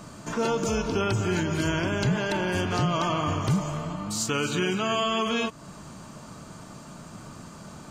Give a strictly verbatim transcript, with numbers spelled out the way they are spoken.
कब तक नैना सजना